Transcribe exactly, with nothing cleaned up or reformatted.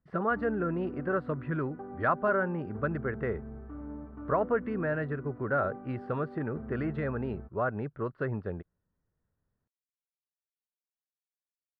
సమాజంలోని ఇతర సభ్యులు వ్యాపారాన్ని ఇబ్బంది పెడితే ప్రాపర్టీ మేనేజర్కు కూడా ఈ సమస్యను తెలియజేయమని వారిని ప్రోత్సహించండి.